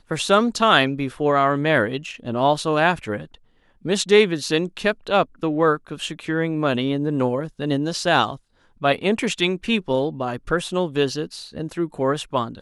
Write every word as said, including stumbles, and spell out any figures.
For some time before our marriage, and also after it, Miss Davidson kept up the work of securing money in the North and in the South by interesting people by personal visits and through correspondence.